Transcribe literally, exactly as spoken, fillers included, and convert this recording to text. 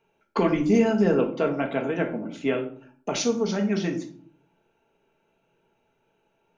Con idea de adoptar una carrera comercial, pasó dos años en